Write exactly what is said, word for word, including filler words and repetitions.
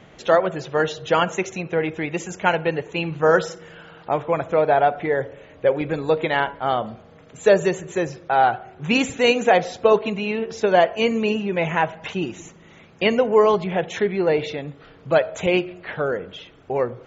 Start with this verse, John sixteen thirty-three. This has kind of been the theme verse. I want to throw that up here that we've been looking at. Um, it says this, it says, uh, these things I've spoken to you so that in me you may have peace. In the world you have tribulation, but take courage. Or